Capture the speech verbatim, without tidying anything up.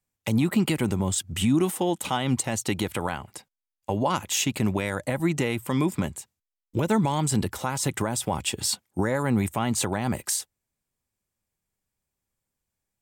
And you can get her the most beautiful, time-tested gift around, a watch she can wear every day for movement. Whether mom's into classic dress watches, rare and refined ceramics,